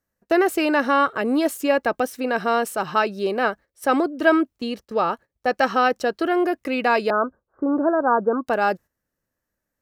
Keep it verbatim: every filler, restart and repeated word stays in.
रतनसेनः अन्यस्य तपस्विनः साहाय्येन समुद्रं तीर्त्वा ततः चतुरङ्गक्रीडायां सिंघलराजं पराजयत्।